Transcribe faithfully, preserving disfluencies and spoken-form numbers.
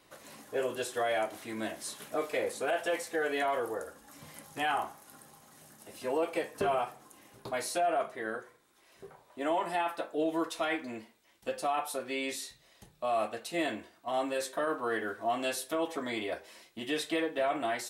it'll just dry out in a few minutes. Okay, so that takes care of the outerwear. Now, if you look at uh, my setup here, you don't have to over tighten the tops of these, uh, the tin on this carburetor, on this filter media. You just get it down nice